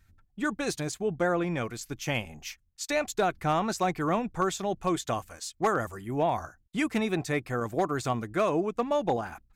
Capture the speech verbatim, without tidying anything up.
Your business will barely notice the change. Stamps dot com is like your own personal post office, wherever you are. You can even take care of orders on the go with the mobile app.